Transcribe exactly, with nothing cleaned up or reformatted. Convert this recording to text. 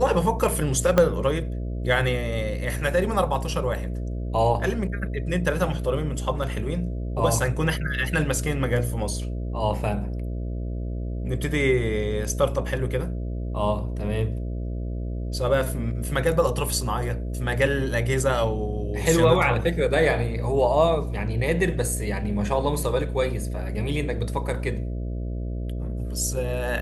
والله بفكر في المستقبل القريب. يعني احنا تقريبا اربعتاشر واحد، اه. اقل من كده اتنين تلاته محترمين من صحابنا الحلوين وبس، اه. هنكون احنا احنا اللي ماسكين المجال في مصر. اه فاهمك. نبتدي ستارت اب حلو كده، اه تمام. سواء بقى في في مجال بقى الاطراف الصناعيه، في مجال الاجهزه او حلو قوي على صيانتها. فكرة ده، يعني هو اه يعني نادر، بس يعني ما شاء الله مستقبلك كويس، فجميل انك بتفكر كده. بس